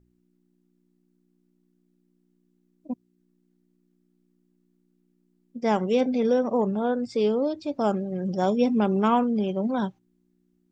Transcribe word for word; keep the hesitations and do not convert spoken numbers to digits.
Giảng viên thì lương ổn hơn xíu, chứ còn giáo viên mầm non thì đúng là